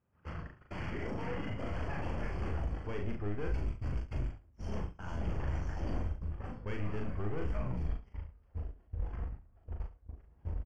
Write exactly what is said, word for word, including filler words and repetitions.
Wait, he proved it? Wait, he didn't prove it? Oh.